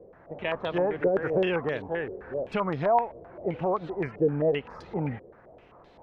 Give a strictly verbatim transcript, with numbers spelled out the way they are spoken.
Okay, yeah, great to see you again. Hey, yeah. Tell me, how important is genetics in